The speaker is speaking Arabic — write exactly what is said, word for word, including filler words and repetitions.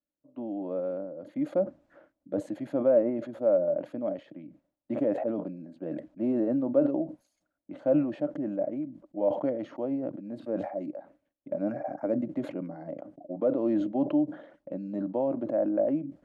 برضه فيفا، بس فيفا بقى ايه، فيفا ألفين وعشرين دي كانت حلوه بالنسبه لي. ليه؟ لانه بدأوا يخلوا شكل اللعيب واقعي شويه بالنسبه للحقيقه. يعني انا الحاجات دي بتفرق معايا، وبدأوا يظبطوا ان الباور بتاع اللعيب